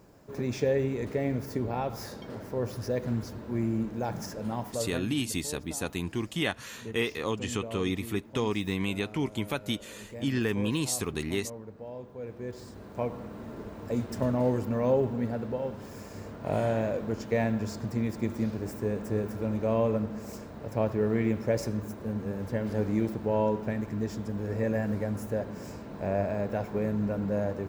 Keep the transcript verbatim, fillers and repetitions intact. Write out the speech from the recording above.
Sia l'ISIS avvistata in Turchia e oggi sotto i riflettori dei media turchi. Infatti il ministro degli esteri Uh, which again just continues to give the impetus to, to, to Donegal, and I thought they were really impressive in, in terms of how they used the ball, playing the conditions into the hill end against uh, uh, that wind, and uh, they